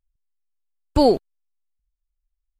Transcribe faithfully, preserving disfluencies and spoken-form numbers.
不